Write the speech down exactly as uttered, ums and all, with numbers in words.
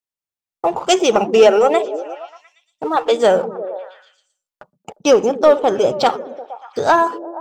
Không có cái gì bằng tiền luôn ấy. Nhưng mà bây giờ, kiểu như, tôi phải lựa chọn giữa